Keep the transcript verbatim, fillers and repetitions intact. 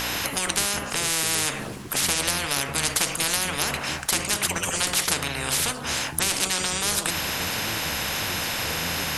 Orada e, şeyler var, böyle tekneler var. Tekne turlarına çıkabiliyorsun ve inanılmaz